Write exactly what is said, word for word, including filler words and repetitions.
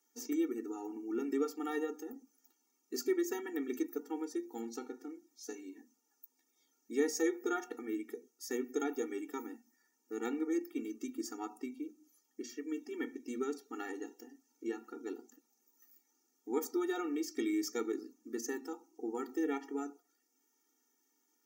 ये भेदभाव उन्मूलन दिवस मनाया जाता है। इसके विषय में निम्नलिखित कथनों में से कौन सा कथन सही है? यह संयुक्त राष्ट्र अमेरिका संयुक्त राज्य अमेरिका में रंग भेद की नीति की समाप्ति की स्मृति में प्रतिवर्ष मनाया जाता है। यह आपका गलत है। वर्ष दो हज़ार उन्नीस के लिए इसका विषय था उभरते राष्ट्रवाद